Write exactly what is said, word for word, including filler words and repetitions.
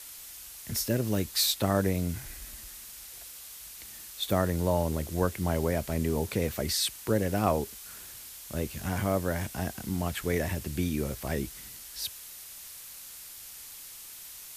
instead of like starting starting low and like working my way up, I knew, okay, if I spread it out, like however I, I, much weight I had to beat you, if I